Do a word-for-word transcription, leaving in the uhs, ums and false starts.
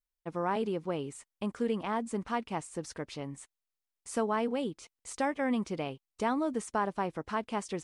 a variety of ways, including ads and podcast subscriptions. So why wait? Start earning today. Download the Spotify for Podcasters